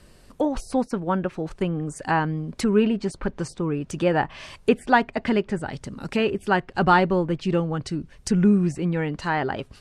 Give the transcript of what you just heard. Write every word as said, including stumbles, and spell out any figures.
all sorts of wonderful things um, to really just put the story together. It's like a collector's item, okay? It's like a Bible that you don't want to, to lose in your entire life.